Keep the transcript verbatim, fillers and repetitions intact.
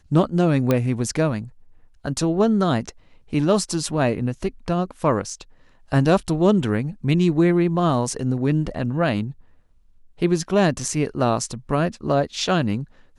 not knowing where he was going, until one night he lost his way in a thick dark forest, and after wandering many weary miles in the wind and rain, he was glad to see at last a bright light shining